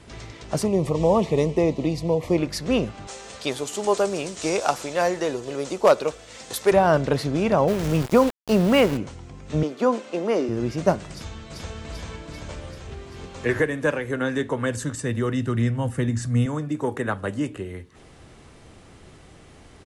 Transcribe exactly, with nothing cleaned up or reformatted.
Así lo informó el gerente de turismo Félix Vino, quien sostuvo también que a final del dos mil veinticuatro esperan recibir a un millón y medio, millón y medio de visitantes. El gerente regional de Comercio Exterior y Turismo Félix Mío indicó que Lambayeque